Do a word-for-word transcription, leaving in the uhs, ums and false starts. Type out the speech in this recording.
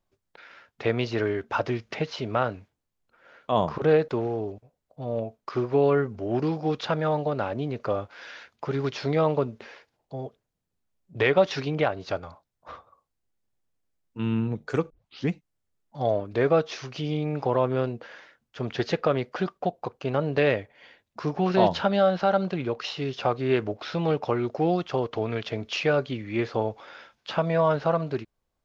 데미지를 받을 테지만 어, 그래도 어 그걸 모르고 참여한 건 아니니까. 그리고 중요한 건 어 내가 죽인 게 아니잖아. 음, 그렇지? 어 내가 죽인 거라면 좀 죄책감이 클 것 같긴 한데 그곳에 어, 참여한 사람들 역시 자기의 목숨을 걸고 저 돈을 쟁취하기 위해서 참여한 사람들이